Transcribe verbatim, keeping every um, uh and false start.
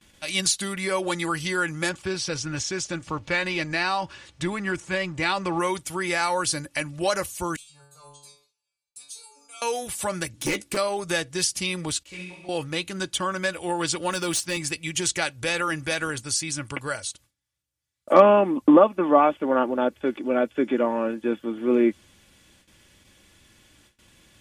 in studio when you were here in Memphis as an assistant for Penny, and now doing your thing down the road three hours, and, and what a first year coach. Did you know from the get-go that this team was capable of making the tournament, or was it one of those things that you just got better and better as the season progressed? Um, loved the roster when I when I took when I took it on. It just was really